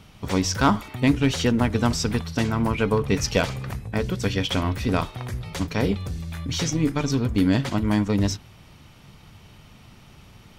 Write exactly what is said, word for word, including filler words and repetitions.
wojska. Większość jednak dam sobie tutaj na Morze Bałtyckie. Ale tu coś jeszcze mam, chwila. Okej. Okay. My się z nimi bardzo lubimy. Oni mają wojnę z